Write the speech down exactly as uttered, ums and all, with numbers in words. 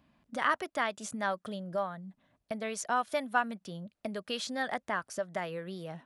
The appetite is now clean gone, and there is often vomiting and occasional attacks of diarrhea.